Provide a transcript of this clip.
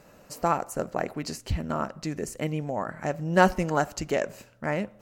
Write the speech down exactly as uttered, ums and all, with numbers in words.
thoughts of like, we just cannot do this anymore. I have nothing left to give, right?